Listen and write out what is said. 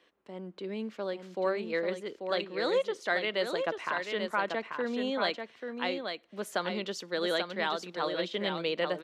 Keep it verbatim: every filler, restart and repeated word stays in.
been doing for like been four years. For like four it like years. really just started like, as like a passion project like a passion for me. Like for me, I like was someone I who just really liked reality television and made it a